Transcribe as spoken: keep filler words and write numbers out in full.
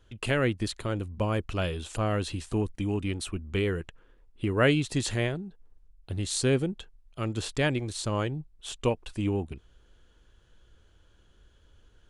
He carried this kind of by-play as far as he thought the audience would bear it. He raised his hand, and his servant, understanding the sign, stopped the organ.